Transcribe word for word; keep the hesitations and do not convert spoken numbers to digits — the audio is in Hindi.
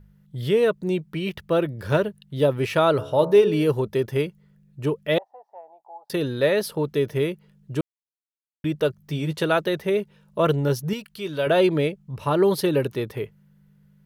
ये अपनी पीठ पर घर या विशाल हौदे लिए होते थे, जो ऐसे सैनिकों से लैस होते थे जो लंबी दूरी तक तीर चलाते थे और नज़दीक की लड़ाई में भालों से लड़ते थे।